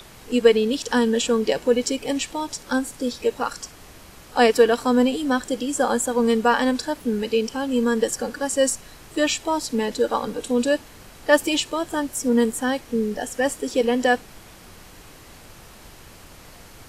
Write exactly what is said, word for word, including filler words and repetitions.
über die Nichteinmischung der Politik im Sport ans Licht gebracht. Ayatollah Khamenei machte diese Äußerungen bei einem Treffen mit den Teilnehmern des Kongresses für Sportmärtyrer und betonte, dass die Sportsanktionen zeigten, dass westliche Länder